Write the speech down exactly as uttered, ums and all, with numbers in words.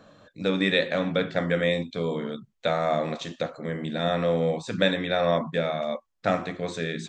Devo dire, è un bel cambiamento da una città come Milano, sebbene Milano abbia tante cose